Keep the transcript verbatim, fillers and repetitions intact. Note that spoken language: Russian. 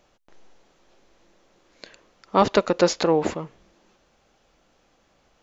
автокатастрофы